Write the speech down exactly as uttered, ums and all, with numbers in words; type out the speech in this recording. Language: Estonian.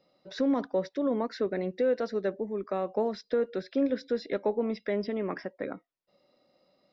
summad koos tulumaksuga ning töötasude puhul ka koos töötuskindlustus- ja kogumispensionimaksetega.